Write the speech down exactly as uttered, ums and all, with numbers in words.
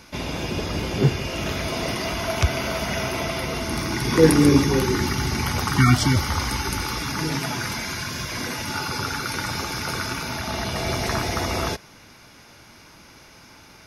Gotcha.